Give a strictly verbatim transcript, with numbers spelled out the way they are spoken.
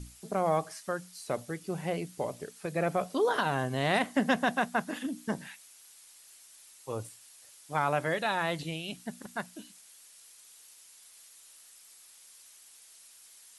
Pra Oxford só porque o Harry Potter foi gravado lá, né? Pô, fala a verdade, hein?